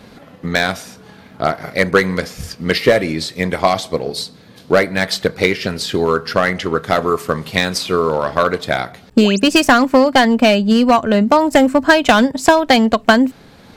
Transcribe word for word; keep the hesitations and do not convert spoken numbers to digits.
meth uh, and bring machetes into hospitals right next to patients who are trying to recover from cancer or a heart attack. 而 B C 省府近期已獲聯邦政府批准修訂毒品